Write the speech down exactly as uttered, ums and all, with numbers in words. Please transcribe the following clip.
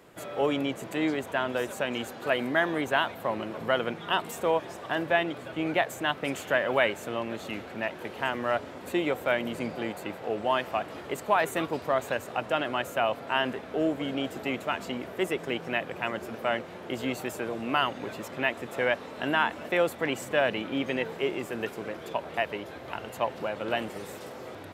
All you need to do is download Sony's Play Memories app from a relevant app store, and then you can get snapping straight away, so long as you connect the camera to your phone using Bluetooth or Wi-Fi. It's quite a simple process. I've done it myself, and all you need to do to actually physically connect the camera to the phone is use this little mount which is connected to it, and that feels pretty sturdy, even if it is a little bit top heavy at the top where the lens is.